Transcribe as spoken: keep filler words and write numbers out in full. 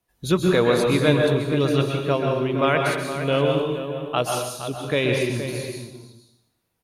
Zupke was given to philosophical remarks known as Zupkeisms.